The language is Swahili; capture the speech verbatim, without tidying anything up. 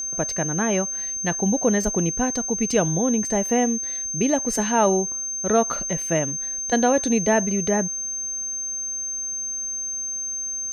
patikana nayo, na kumbuka unaweza kunipata kupitia Morning Star F M, bila kusahau Rock F M. Mtandao wetu ni w w w